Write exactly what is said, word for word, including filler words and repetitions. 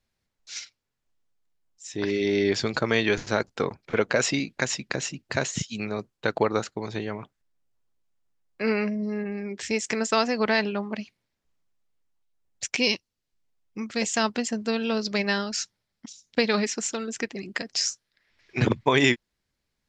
Sí, es un camello, exacto. Pero casi, casi, casi, casi no te acuerdas cómo se llama. Mm, sí, es que no estaba segura del nombre. Es que estaba pensando en los venados, pero esos son los que tienen cachos. No,